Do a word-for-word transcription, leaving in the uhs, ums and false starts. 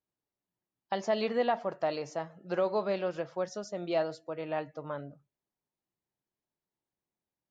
Al salir de la fortaleza, Drogo ve los refuerzos enviados por el Alto Mando.